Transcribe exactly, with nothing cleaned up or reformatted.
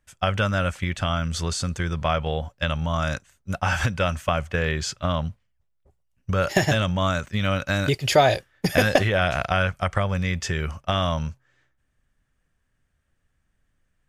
I've done that a few times, listened through the Bible in a month. I haven't done five days, um, but in a month, you know, and you can try it. and it, yeah, I, I probably need to. Um,